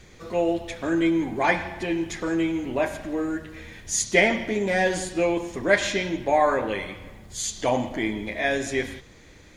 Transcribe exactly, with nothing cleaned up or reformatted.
Turning right and turning leftward, stamping as though threshing barley, stomping as if